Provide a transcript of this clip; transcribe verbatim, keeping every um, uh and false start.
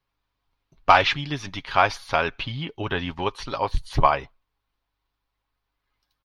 Beispiele sind die Kreiszahl Pi oder die Wurzel aus zwei.